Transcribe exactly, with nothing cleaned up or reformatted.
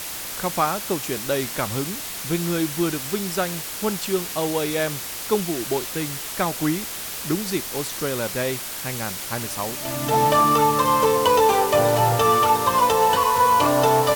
Khám phá câu chuyện đầy cảm hứng về người vừa được vinh danh huân chương O A M công vụ bội tinh cao quý đúng dịp Australia Day hai không hai sáu.